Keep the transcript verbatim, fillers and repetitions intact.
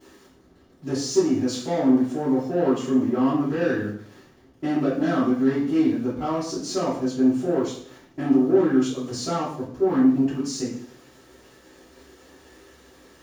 The city has fallen before the hordes from beyond the barrier, and but now the great gate of the palace itself has been forced, and the warriors of the south are pouring into its safe.